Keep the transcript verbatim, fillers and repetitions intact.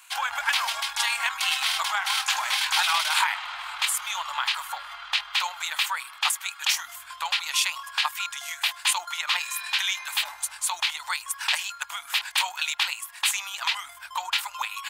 Boy, better know J M E, a right rude boy, allow the hype. It's me on the microphone. Don't be afraid, I speak the truth. Don't be ashamed, I feed the youth. So be amazed, delete the fools, so be erased. I heat the booth, totally blazed. See me and move, go different way.